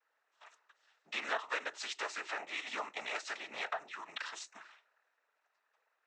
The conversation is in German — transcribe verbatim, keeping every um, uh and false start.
Demnach wendet sich das Evangelium in erster Linie an Judenchristen.